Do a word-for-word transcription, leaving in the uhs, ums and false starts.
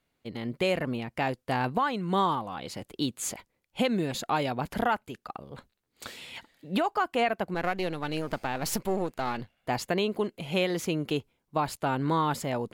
termiä käyttää vain maalaiset itse. He myös ajavat ratikalla. Joka kerta, kun me Radio Novan iltapäivässä puhutaan tästä niin kuin Helsinki vastaan maaseutu,